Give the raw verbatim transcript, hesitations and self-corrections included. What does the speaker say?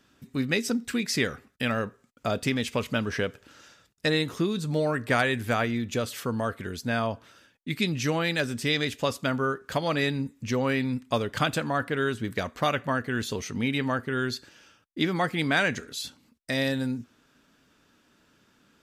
we've made some tweaks here in our uh, T M H Plus membership, and it includes more guided value just for marketers. Now, you can join as a T M H Plus member. Come on in, join other content marketers. We've got product marketers, social media marketers, even marketing managers. And